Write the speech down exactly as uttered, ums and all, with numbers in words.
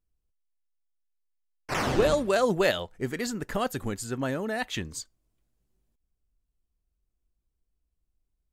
Well, well, well, if it isn't the consequences of my own actions.